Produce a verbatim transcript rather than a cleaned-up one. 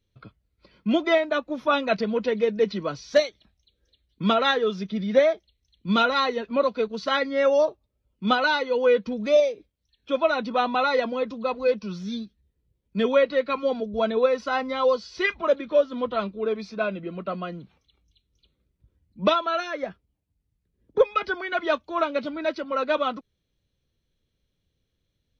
Mugenda kufanga temutegedde kibase. Malayo zikirire, malaya moroke kusanyewo, malayo wetuge. Chovola ati ba malaya mwetuga bwetuzi. Ne weteekamu omugwa ne weesanyawo simply because mutankula ebisirani bye mutamanyi. Ba malaya bwe mbate mwina byakola nga temwina kye mulaga bantu